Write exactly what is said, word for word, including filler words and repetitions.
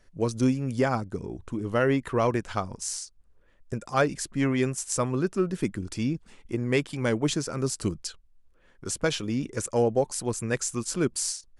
was doing Iago to a very crowded house, and I experienced some little difficulty in making my wishes understood, especially as our box was next to Slips,